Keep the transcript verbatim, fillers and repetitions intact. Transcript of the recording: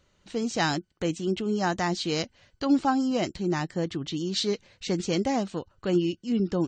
分享北京中医药大学东方医院推拿科主治医师沈乾大夫关于运动